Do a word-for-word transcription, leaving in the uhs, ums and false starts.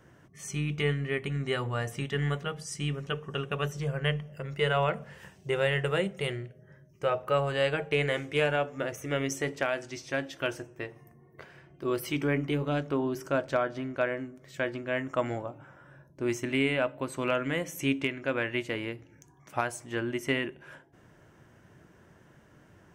सी ten rating दिया हुआ है। सी टेन मतलब सी मतलब total capacity hundred ampere hour divided by ten, तो आपका हो जाएगा टेन एम्पियर। आप मैक्सिमम इससे चार्ज डिस्चार्ज कर सकते हैं। तो सी ट्वेंटी होगा तो उसका चार्जिंग करंट डिस्चार्जिंग करंट कम होगा, तो इसलिए आपको सोलर में सी टेन का बैटरी चाहिए फास्ट जल्दी से